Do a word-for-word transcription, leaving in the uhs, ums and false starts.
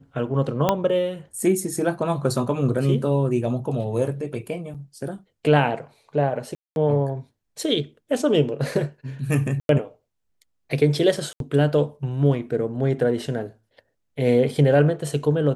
¿Algún otro nombre? Sí, sí, sí las conozco, son como un ¿Sí? granito, digamos, como verde pequeño, ¿será? Claro, claro, así Ok. como... Sí, eso mismo. Bueno, aquí en Chile ese es un plato muy, pero muy tradicional. Eh, generalmente se come los